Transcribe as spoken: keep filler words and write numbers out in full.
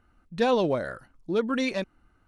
Delaware, Liberty and